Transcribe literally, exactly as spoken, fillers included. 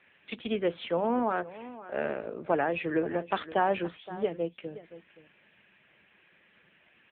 utilisation. Euh, euh, voilà, je le, le partage aussi avec... Euh,